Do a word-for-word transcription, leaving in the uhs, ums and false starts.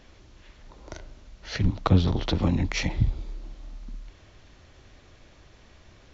фильм козел ты вонючий